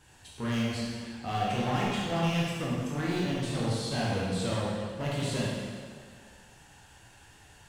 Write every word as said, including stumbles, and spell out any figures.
Springs, uh, July twentieth from three until seven. So, like you said,